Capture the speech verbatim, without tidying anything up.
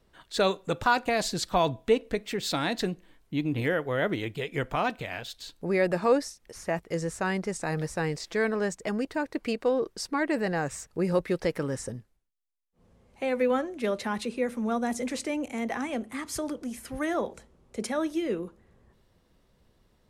So the podcast is called Big Picture Science, and you can hear it wherever you get your podcasts. We are the hosts. Seth is a scientist. I'm a science journalist, and we talk to people smarter than us. We hope you'll take a listen. Hey everyone, Jill Chacha here from Well, That's Interesting, and I am absolutely thrilled to tell you